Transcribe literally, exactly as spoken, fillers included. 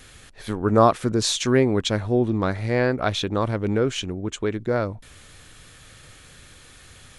If it were not for this string which I hold in my hand, I should not have a notion of which way to go.